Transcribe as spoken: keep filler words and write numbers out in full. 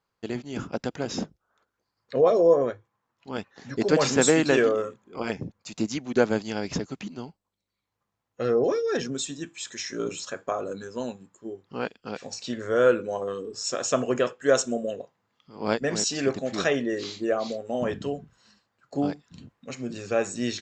Elle allait venir à ta place. Ouais, ouais, ouais. Ouais. Du Et coup, toi, moi, tu je me suis savais, la... dit, euh, ouais, tu t'es dit, Bouddha va venir avec sa copine, non? euh, ouais, ouais, je me suis dit, puisque je suis, je serai pas à la maison, du coup, Ouais, ouais, ils font ce qu'ils veulent. Moi, euh, ça, ça me regarde plus à ce moment-là. ouais, Même ouais, si parce que le t'es plus là. contrat, il est, il est à mon nom et tout. Du Ouais, coup, moi, je me dis, vas-y,